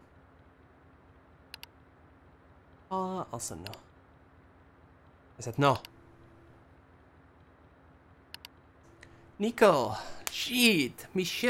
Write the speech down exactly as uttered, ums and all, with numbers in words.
Ja, alltså no. I said no. Nico, shit, Michelle.